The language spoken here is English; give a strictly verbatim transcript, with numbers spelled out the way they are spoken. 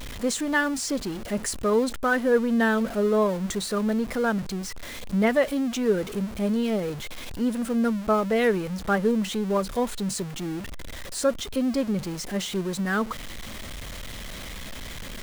This renowned city, exposed by her renown alone to so many calamities, never endured in any age, even from the barbarians by whom she was often subdued, such indignities as she was now